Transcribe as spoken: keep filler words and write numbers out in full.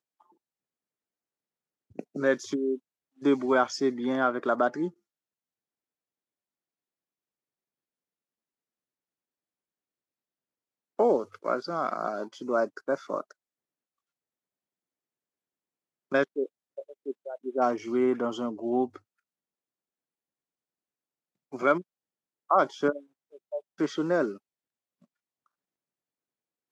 Mais tu te débrouilles assez bien avec la batterie? Oh, trois ans, ah, tu dois être très forte. Mais est-ce que est-ce que tu as déjà joué dans un groupe? Vraiment? Ah, tu es professionnel.